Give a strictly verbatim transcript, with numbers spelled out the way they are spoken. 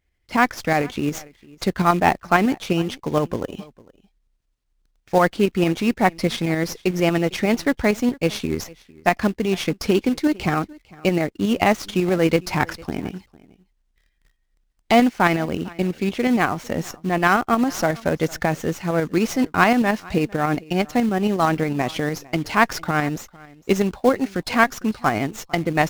tax strategies to combat climate change globally. Four K P M G practitioners examine the transfer pricing issues that companies should take into account in their E S G-related tax planning. And finally, in featured analysis, Nana Amasarfo discusses how a recent I M F paper on anti-money laundering measures and tax crimes is important for tax compliance and domestic